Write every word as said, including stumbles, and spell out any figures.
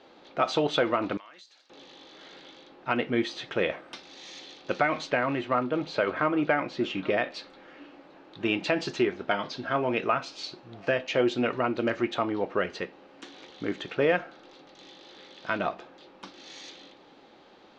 That's also randomised, and it moves to clear. The bounce down is random, so how many bounces you get, the intensity of the bounce and how long it lasts, they're chosen at random every time you operate it. Move to clear and up.